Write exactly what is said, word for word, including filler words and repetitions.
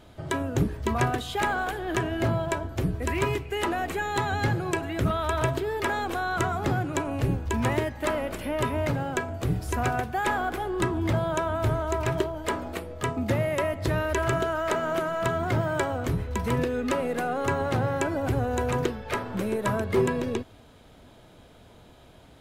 माशाअल्लाह रीत न जानू रिवाज न मानू मैं ते ठहरा सादा बंदा बेचारा दिल मेरा मेरा दिल।